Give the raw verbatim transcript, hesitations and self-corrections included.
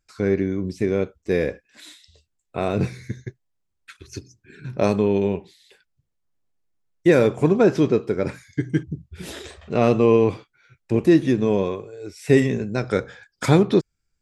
使えるお店があって、あの、あのいや、この前そうだったからあの、ボテージのせんなんかカウント